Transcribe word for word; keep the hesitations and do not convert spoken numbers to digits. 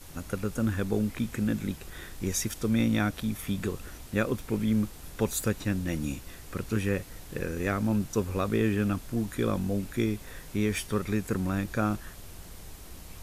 na tenhle ten hebounký knedlík, jestli v tom je nějaký fígl. Já odpovím, v podstatě není, protože já mám to v hlavě, že na půl kila mouky je čtvrt litr mléka,